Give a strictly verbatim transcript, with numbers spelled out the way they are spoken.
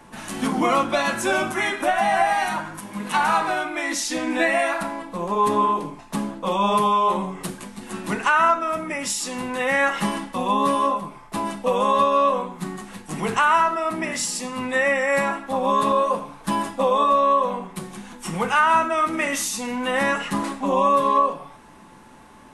The world better prepare when I'm a missionaire. Oh, oh, when I'm a missionaire. Oh, oh, when I'm a missionaire. Oh, oh, when I'm a missionaire. Oh.